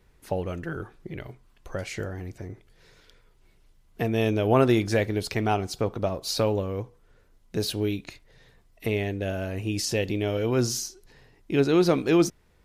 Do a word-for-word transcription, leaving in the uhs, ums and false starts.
fold under, you know, pressure or anything. And then uh, one of the executives came out and spoke about Solo this week, and uh, he said, you know, it was, it was, it was, um, it was